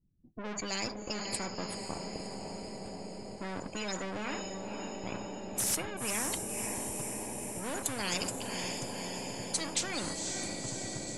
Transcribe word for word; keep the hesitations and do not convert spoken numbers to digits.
With like a drop of coffee. Now the other one, like Sylvia would like to drink.